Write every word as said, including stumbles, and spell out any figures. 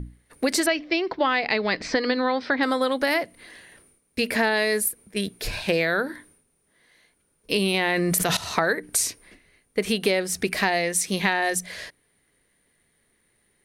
which is, I think, why I went cinnamon roll for him a little bit, because the care and the heart that he gives, because he has